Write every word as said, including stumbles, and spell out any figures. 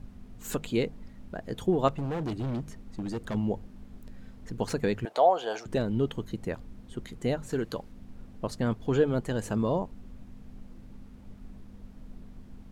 fuck yeah, bah, elle trouve rapidement des limites si vous êtes comme moi. C'est pour ça qu'avec le temps, j'ai ajouté un autre critère. Ce critère, c'est le temps. Lorsqu'un projet m'intéresse à mort,